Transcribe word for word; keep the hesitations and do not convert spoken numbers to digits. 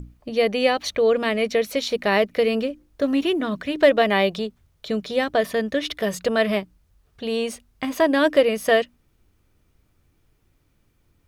यदि आप store manager से शिकायत करेंगे तो मेरी नौकरी पर बन आएगी क्योंकि आप असंतुष्ट कस्टमर हैं। प्लीज़ ऐसा न करें, सर।